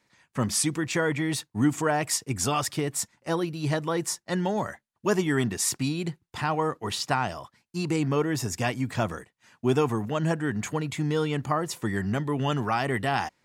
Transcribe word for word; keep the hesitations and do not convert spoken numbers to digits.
From superchargers, roof racks, exhaust kits, L E D headlights, and more. Whether you're into speed, power, or style, eBay Motors has got you covered. With over one hundred twenty-two million parts for your number one ride or die.